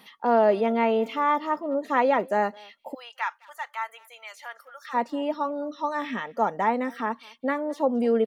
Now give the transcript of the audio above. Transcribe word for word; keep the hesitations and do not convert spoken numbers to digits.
เอ่อ ยังไงถ้า ถ้าคุณลูกค้าอยากจะคุยกับผู้จัดการจริง ๆ เนี่ย เชิญคุณลูกค้าที่ห้อง ห้องอาหารก่อนได้นะคะ นั่งชมวิวริม